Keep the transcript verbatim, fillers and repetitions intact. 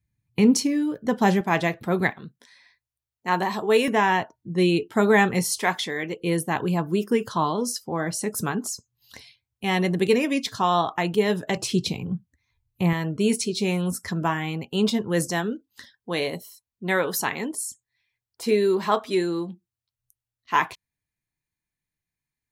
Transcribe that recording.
into the Pleasure Project program. Now, the way that the program is structured is that we have weekly calls for six months. And in the beginning of each call, I give a teaching. And these teachings combine ancient wisdom with neuroscience to help you hack